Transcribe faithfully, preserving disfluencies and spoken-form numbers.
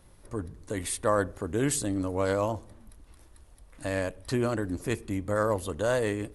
They started producing the well at two hundred fifty barrels a day